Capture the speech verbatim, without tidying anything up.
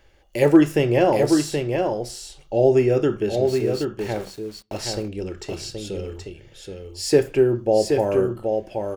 Everything else, everything else, all the other businesses, all the other businesses have a singular team. A singular so, team. So Sifter, Ballpark, Sifter, Ballpark,